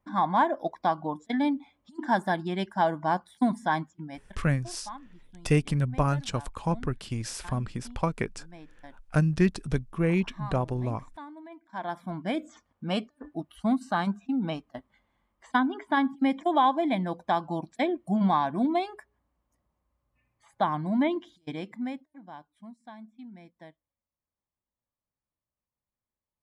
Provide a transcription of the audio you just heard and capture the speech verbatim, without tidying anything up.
համար օգտագործել են five thousand three hundred sixty centimeters. Prince, taking a bunch of copper keys from his pocket, undid the great double lock. forty-six մետր eighty centimeters. twenty-five centimetrով ավել են օգտագործել, գումարում ենք, ստանում ենք three մետր sixty centimeters.